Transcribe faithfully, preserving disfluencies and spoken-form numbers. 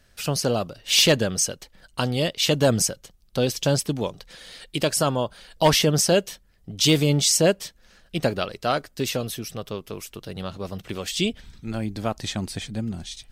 Piszą sylabę. siedemset, a nie siedemset. To jest częsty błąd. I tak samo osiemset, dziewięćset i tak dalej, tak? Tysiąc już, no to, to już tutaj nie ma chyba wątpliwości. No i dwa tysiące siedemnaście.